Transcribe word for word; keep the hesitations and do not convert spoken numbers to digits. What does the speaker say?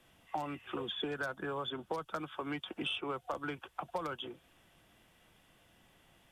on to say that it was important for me to issue a public apology.